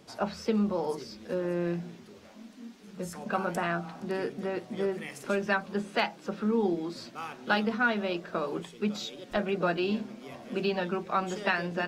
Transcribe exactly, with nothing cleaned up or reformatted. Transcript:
of symbols uh, that come about. The, the, the, for example, the sets of rules, like the highway code, which everybody within a group understands that